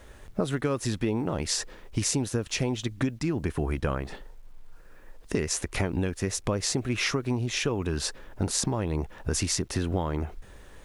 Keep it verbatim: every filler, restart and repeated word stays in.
As regards his being nice, he seems to have changed a good deal before he died. This the Count noticed by simply shrugging his shoulders and smiling as he sipped his wine.